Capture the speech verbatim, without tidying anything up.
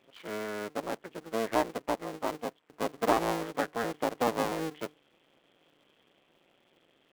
Czy давайте tak wyjechałem do Pawła Bandę, tylko od bramą, że tak powiem, startową i przez